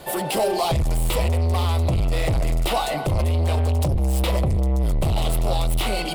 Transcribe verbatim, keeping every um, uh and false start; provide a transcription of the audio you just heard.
For your life, a set in mind, me there, they plotting, but they know what to expect. Pause, pause, candy